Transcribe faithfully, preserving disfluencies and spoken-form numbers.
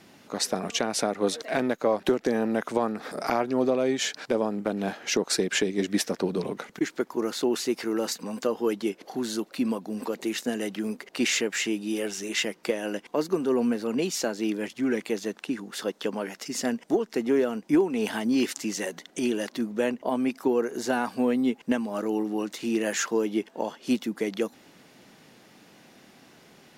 aztán a császárhoz. Ennek a történelemnek van árnyoldala is, de van benne sok szépség és biztató dolog. Püspök úr a szószékről azt mondta, hogy húzzuk ki magunkat, és ne legyünk kisebbségi érzésekkel. Azt gondolom, ez a négyszáz éves gyülekezet kihúzhatja magát, hiszen volt egy olyan jó néhány évtized életükben, amikor Záhony nem arról volt híres, hogy a hitüket gyakorlatilag